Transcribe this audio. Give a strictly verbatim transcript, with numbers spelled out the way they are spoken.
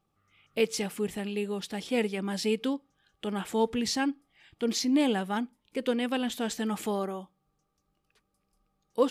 Έτσι, αφού ήρθαν λίγο στα χέρια μαζί του, τον αφόπλησαν, τον συνέλαβαν και τον έβαλαν στο ασθενοφόρο. Όσο